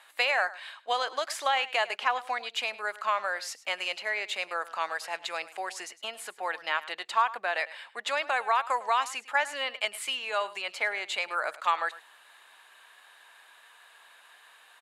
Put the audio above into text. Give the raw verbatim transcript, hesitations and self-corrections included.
Fair. Well, it looks like uh, the California Chamber of Commerce and the Ontario Chamber of Commerce have joined forces in support of NAFTA. To talk about it, we're joined by Rocco Rossi, President and C E O of the Ontario Chamber of Commerce.